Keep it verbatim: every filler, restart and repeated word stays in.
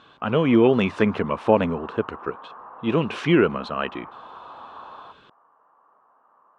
I know you only think him a fawning old hypocrite. You don't fear him as I do.